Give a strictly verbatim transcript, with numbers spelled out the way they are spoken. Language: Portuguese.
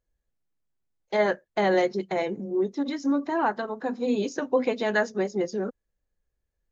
É- ela é, de- é muito desmantelada. Eu nunca vi isso, porque Dia das Mães mesmo.